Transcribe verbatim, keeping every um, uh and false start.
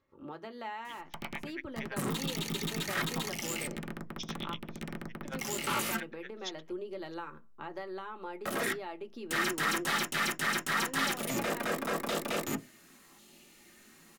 முதல்ல சீப்புல இருக்க முடியை எடுத்துட்டு போய் டஸ்ட்பின்ல போடு. போட்டு பெட்டு மேல துணிகள் எல்லாம் அதெல்லாம் மடிச்சு அடுக்கி வை.